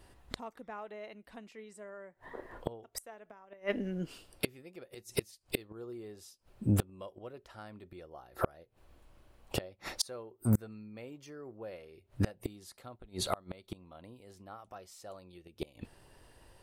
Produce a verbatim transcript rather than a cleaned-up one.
talk about it, and countries are well, upset about it. And if you think about it, it's it's it really is the mo- what a time to be alive, right? Okay, so the major way that these companies are making money is not by selling you the game.